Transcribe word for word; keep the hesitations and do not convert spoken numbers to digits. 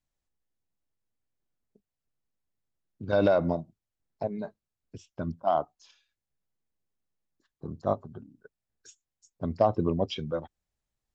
لا لا ما أنا استمتعت استمتعت بال... استمتعت بالماتش امبارح.